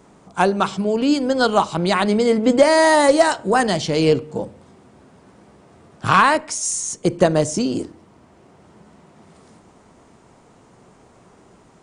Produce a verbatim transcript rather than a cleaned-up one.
المحمولين من الرحم، يعني من البداية وأنا شايلكم، عكس التماثيل.